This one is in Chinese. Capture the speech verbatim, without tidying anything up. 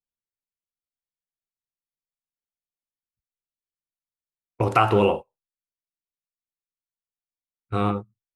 哦，大多了。嗯，